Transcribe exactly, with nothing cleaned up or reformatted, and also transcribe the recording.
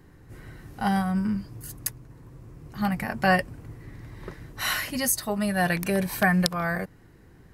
um, Hanukkah, but he just told me that a good friend of ours